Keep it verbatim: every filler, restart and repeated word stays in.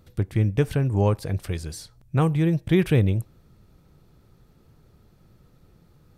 between different words and phrases. Now during pre-training,